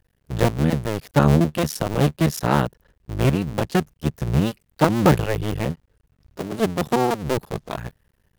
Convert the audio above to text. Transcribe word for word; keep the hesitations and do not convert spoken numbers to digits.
जब मैं देखता हूँ कि समय के साथ मेरी बचत कितनी कम बढ़ रही है, तो मुझे बहुत दुख होता है।